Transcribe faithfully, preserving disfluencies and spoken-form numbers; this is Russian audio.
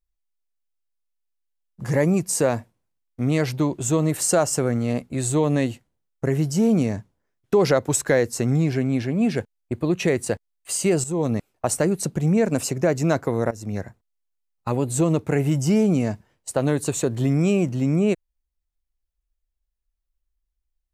Граница между зоной всасывания и зоной проведения тоже опускается ниже, ниже, ниже, и получается, все зоны остаются примерно всегда одинакового размера. А вот зона проведения становится все длиннее и длиннее.